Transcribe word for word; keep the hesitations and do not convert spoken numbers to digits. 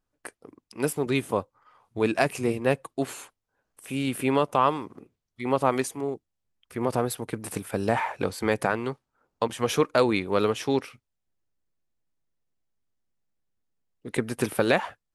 ناس نظيفة. والاكل هناك اوف. في في مطعم في مطعم اسمه في مطعم اسمه كبدة الفلاح، لو سمعت عنه. هو مش مشهور قوي ولا مشهور؟ كبدة الفلاح.